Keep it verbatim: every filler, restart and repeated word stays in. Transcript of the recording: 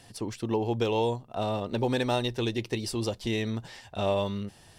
co už tu dlouho bylo, uh, nebo minimálně ty lidi, kteří jsou zatím, um,